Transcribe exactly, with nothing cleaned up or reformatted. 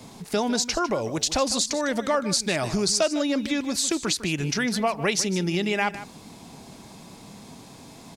film is Turbo, which tells the story of a garden snail who is suddenly imbued with super speed and dreams about racing in the Indianapolis